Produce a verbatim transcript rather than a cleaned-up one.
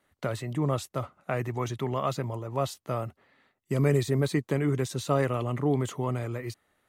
Taisin junasta, äiti voisi tulla asemalle vastaan, ja menisimme sitten yhdessä sairaalan ruumishuoneelle